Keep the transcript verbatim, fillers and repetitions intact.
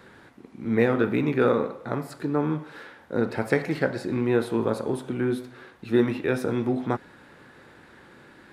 mehr oder weniger ernst genommen. Äh, tatsächlich hat es in mir so was ausgelöst, ich will mich erst an ein Buch machen.